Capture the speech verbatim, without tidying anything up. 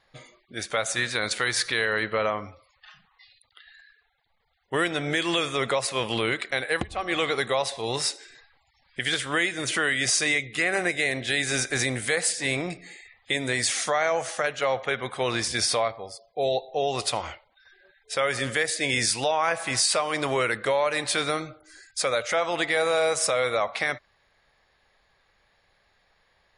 this passage, and it's very scary, but um, we're in the middle of the Gospel of Luke, and every time you look at the Gospels, if you just read them through, you see again and again Jesus is investing in these frail, fragile people called his disciples all, all the time. So he's investing his life, he's sowing the word of God into them, so they travel together, so they'll camp